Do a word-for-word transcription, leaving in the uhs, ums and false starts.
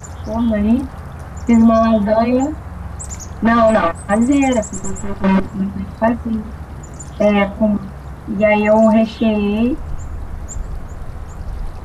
forma ali. Fiz uma lasanha. Não, não, caseira, porque eu não fazia. É, com... E aí eu recheei.